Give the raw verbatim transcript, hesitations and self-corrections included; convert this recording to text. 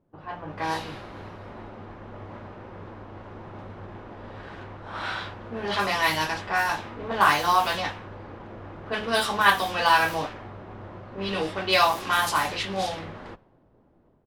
คันเหมือนกันไม่รู้จะทำยังไงนะกัสก้านี่มันหลายรอบแล้วเนี่ยเพื่อนๆเขามาตรงเวลากันหมดมีหนูคนเดียวมาสายไปชั่วโมง